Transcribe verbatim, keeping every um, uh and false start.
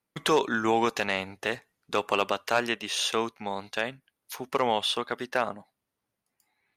Eletto luogotenente, dopo la battaglia di South Mountain fu promosso capitano.